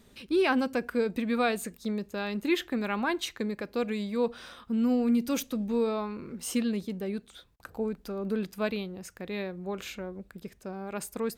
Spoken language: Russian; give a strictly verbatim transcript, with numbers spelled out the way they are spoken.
И она так перебивается какими-то интрижками, романчиками, которые ее, ну, не то чтобы сильно ей дают какое-то удовлетворение, скорее больше каких-то расстройств